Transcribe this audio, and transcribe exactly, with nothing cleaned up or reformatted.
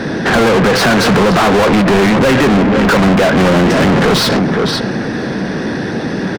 a little bit sensible about what you do. They didn't come and get me or anything, because